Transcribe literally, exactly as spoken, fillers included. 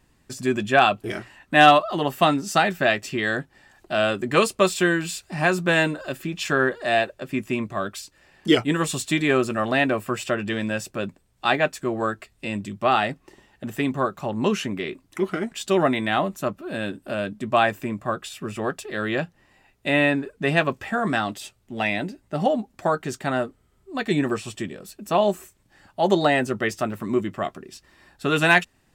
to do the job. Yeah. Now, a little fun side fact here. Uh, the Ghostbusters has been a feature at a few theme parks. Yeah. Universal Studios in Orlando first started doing this, but I got to go work in Dubai at a theme park called Motion Gate. Okay. Which is still running now. It's up at uh, Dubai Theme Parks Resort area. And they have a Paramount land. The whole park is kind of like a Universal Studios. It's all, all the lands are based on different movie properties. So there's an actual